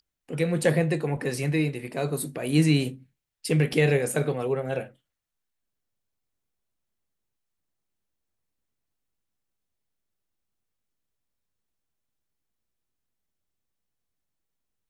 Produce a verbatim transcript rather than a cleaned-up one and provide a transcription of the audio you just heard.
Porque hay mucha gente como que se siente identificada con su país y siempre quiere regresar como de alguna manera.